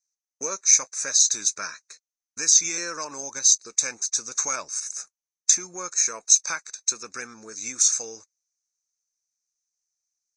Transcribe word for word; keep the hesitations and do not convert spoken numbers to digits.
Workshop Fest is back. This year on August the tenth to the twelfth. Two workshops packed to the brim with useful,